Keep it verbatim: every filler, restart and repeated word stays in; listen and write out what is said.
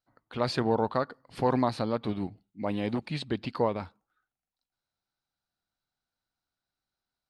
Klase borrokak formaz aldatu du, baina edukiz betikoa da.